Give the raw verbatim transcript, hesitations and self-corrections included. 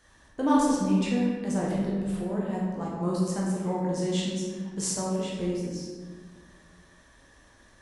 The mouse's nature, as I've hinted before, had, like most sensitive organizations, a selfish basis.